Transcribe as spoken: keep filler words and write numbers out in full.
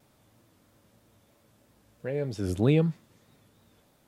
Rams is Liam.